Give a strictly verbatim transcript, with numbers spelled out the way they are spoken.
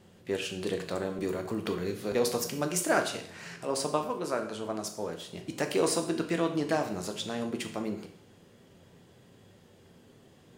pierwszym dyrektorem Biura Kultury w białostockim magistracie, ale osoba w ogóle zaangażowana społecznie. I takie osoby dopiero od niedawna zaczynają być upamiętnione.